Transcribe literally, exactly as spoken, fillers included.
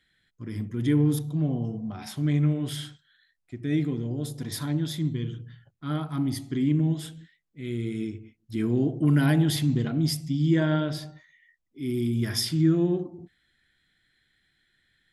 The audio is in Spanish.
Por ejemplo, llevo como más o menos, ¿qué te digo? Dos, tres años sin ver a, a mis primos, eh, llevo un año sin ver a mis tías, eh, y ha sido